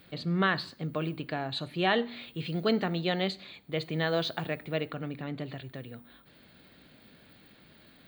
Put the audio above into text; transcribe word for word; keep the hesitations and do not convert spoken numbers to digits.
es más en política social y cincuenta millones destinados a reactivar económicamente el territorio.